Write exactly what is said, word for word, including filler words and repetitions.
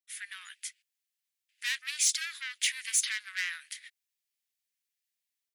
for naught. That may still hold true this time around.